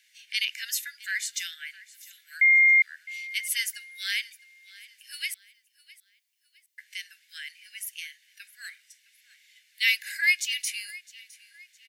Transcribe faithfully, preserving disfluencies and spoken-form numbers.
And it comes from First John four. It says, the one who is than the one who is in the world. Now I encourage you to